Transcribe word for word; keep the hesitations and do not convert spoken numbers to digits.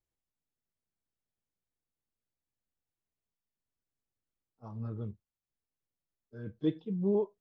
Anladım. Ee, peki bu